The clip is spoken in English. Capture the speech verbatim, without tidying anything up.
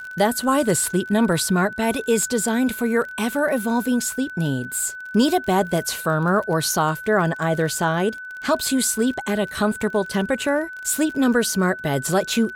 That's why the Sleep Number Smart Bed is designed for your ever-evolving sleep needs. Need a bed that's firmer or softer on either side? Helps you sleep at a comfortable temperature? Sleep Number Smart Beds let you